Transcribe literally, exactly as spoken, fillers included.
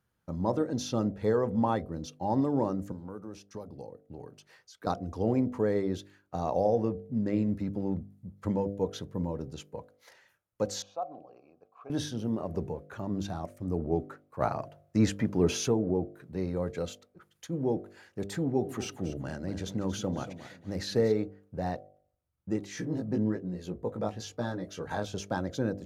A mother and son pair of migrants on the run from murderous drug lords. It's gotten glowing praise. Uh, all the main people who promote books have promoted this book. But suddenly, the criticism of the book comes out from the woke crowd. These people are so woke, they are just too woke. They're too woke for school, man. They just know so much. And they say that it shouldn't have been written as a book about Hispanics or has Hispanics in it.